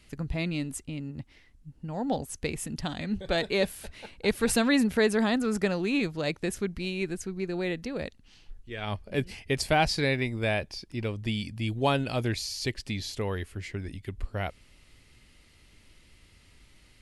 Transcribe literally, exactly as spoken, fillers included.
the companions in normal space and time. But if if for some reason Fraser Hines was going to leave, like this would be this would be the way to do it. Yeah, it, it's fascinating that, you know, the the one other sixties story for sure that you could perhaps